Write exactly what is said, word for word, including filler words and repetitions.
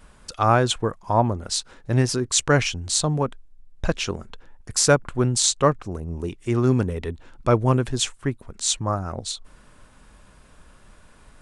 His eyes were ominous, and his expression somewhat petulant, except when startlingly illuminated by one of his frequent smiles.